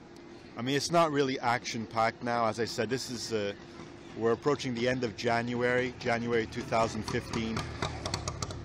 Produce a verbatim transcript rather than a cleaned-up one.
I mean, it's not really action-packed now. As I said, this is uh, we're approaching the end of January, January two thousand fifteen.